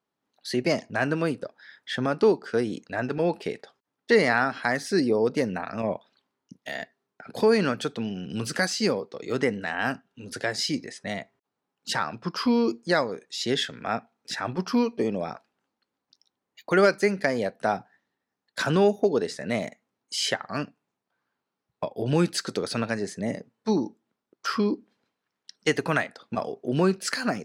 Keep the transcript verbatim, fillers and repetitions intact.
随便何でもいいと。什么都可以、何でも OK と。这样还是有点難哦。えー、こういうのちょっと難しいよと。有点難。難しいですね。想不出要写什么。想不出というのは、これは前回やった可能保護でしたね。想。思いつくとかそんな感じですね。不出。出てこないと。まあ、思いつかない